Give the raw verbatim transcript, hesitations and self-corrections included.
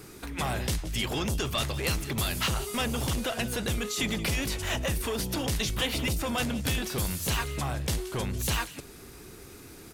Mal, die Runde war doch ernst gemeint. Meine Runde, eins ein Image hier gekillt. Elfo ist tot, ich sprech nicht von meinem Bild. Komm, sag mal, komm, sag